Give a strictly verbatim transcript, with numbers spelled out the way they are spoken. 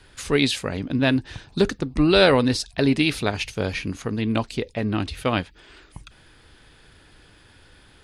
freeze frame, and then look at the blur on this L E D flashed version from the Nokia N ninety-five.